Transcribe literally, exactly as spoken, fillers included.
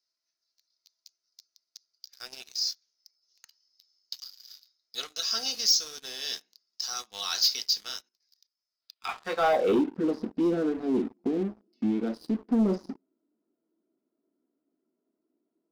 항해 개수. 여러분들 항해 개수는 다 뭐 아시겠지만 앞에가 A 플러스 B라는 항이 있고 뒤에가 C 플러스